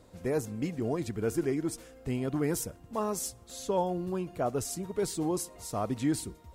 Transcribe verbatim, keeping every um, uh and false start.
dez milhões de brasileiros têm a doença, mas só uma em cada cinco pessoas sabe disso.